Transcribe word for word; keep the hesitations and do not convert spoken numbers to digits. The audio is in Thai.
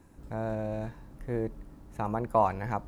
เอ่อคือสามวันก่อนนะครับ